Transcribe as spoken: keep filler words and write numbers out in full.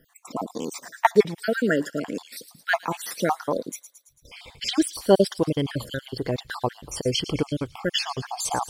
twenties. I did well in my twenties, but I struggled. She was the first woman in her family to go to college, so she put a lot of pressure on herself.